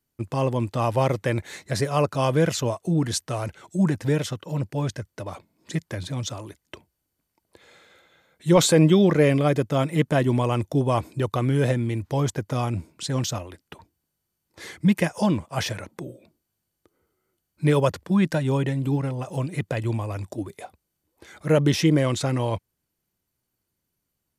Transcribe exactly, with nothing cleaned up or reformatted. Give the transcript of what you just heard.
palvontaa varten ja se alkaa versoa uudestaan. Uudet versot on poistettava. Sitten se on sallittu. Jos sen juureen laitetaan epäjumalan kuva, joka myöhemmin poistetaan, se on sallittu. Mikä on asherapuu? Ne ovat puita, joiden juurella on epäjumalan kuvia. Rabbi Shimeon sanoo,